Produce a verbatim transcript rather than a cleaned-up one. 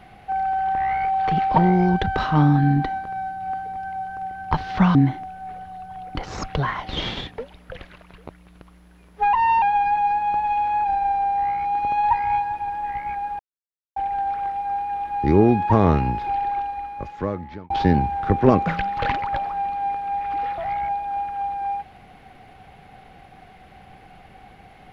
The old pond. A frog. The splash. The old pond. A frog jumps in. Kerplunk.